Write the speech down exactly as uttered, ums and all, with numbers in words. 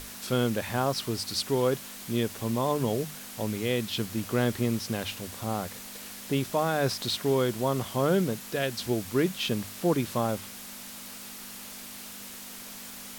confirmed a house was destroyed near Pomonal on the edge of the Grampians National Park. The fires destroyed one home at Dadsville Bridge and forty-five